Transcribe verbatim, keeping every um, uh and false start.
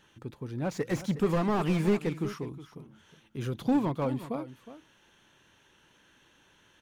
un peu trop général, c'est est-ce qu'il peut vraiment arriver quelque chose, quoi. Et je trouve, encore une fois,